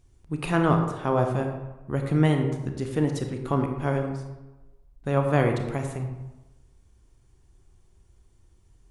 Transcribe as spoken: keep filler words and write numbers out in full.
We cannot, however, recommend the definitively comic poems. They are very depressing.